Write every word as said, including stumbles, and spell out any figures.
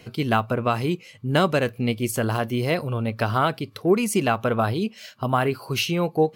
कि लापरवाही न बरतने की सलाह दी है। उन्होंने कहा कि थोड़ी सी लापरवाही हमारी खुशियों को